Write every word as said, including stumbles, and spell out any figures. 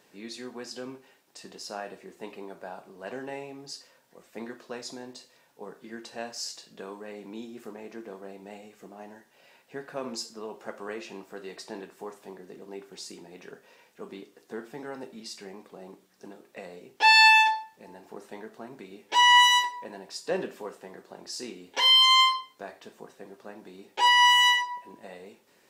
Use your wisdom to decide if you're thinking about letter names, or finger placement, or ear test, do, re, mi for major, do, re, me for minor. Here comes the little preparation for the extended fourth finger that you'll need for C major. It'll be third finger on the E string playing the note A, and then fourth finger playing B, and then extended fourth finger playing C, back to fourth finger playing B, and A,